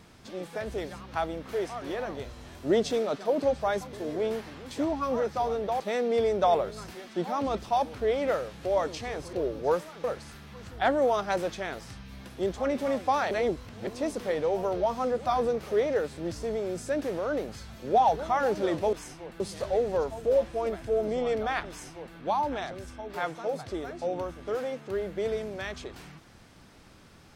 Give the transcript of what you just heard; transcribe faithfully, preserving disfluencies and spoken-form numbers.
Incentives have increased yet again, reaching a total prize to win two hundred thousand dollars, ten million dollars. Become a top creator for a chance for worth first. Everyone has a chance. In twenty twenty-five, they anticipate over one hundred thousand creators receiving incentive earnings, while currently boasts over four point four million maps. WoW Maps have hosted over thirty-three billion matches.